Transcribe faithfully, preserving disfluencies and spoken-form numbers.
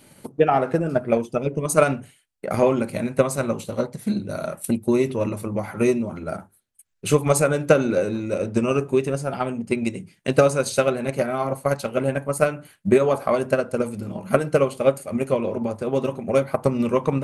دليل على كده انك لو اشتغلت مثلا، هقول لك يعني انت مثلا لو اشتغلت في ال- في الكويت ولا في البحرين ولا، شوف مثلا انت ال- ال- الدينار الكويتي مثلا عامل ميتين جنيه، انت مثلا تشتغل هناك، يعني انا اعرف واحد شغال هناك مثلا بيقبض حوالي تلات آلاف دينار، هل انت لو اشتغلت في امريكا ولا اوروبا هتقبض رقم قريب حتى من الرقم ده؟